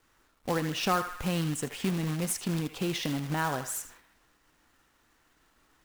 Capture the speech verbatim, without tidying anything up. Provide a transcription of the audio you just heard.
or in the sharp pains of human miscommunication and malice.